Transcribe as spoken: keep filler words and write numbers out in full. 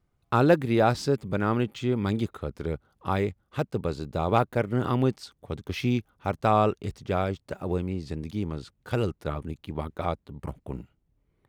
الگ ریاست بناونٕچہِ منگہِ خٲطرٕ آیہِ ہتہٕ بزٕ دعوا کرنہٕ آمٕژ خۅدکشی، ہرتال، احتجاج تہٕ عوٲمی زِندگی منٛز خلل تراونٕکۍ واقعات برونہہ کُن۔